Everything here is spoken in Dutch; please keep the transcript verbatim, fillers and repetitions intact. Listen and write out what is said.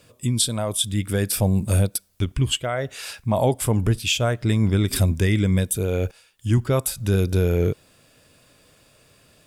ins en outs die ik weet van het, de ploeg Sky. Maar ook van British Cycling wil ik gaan delen met uh, U C A T, de... de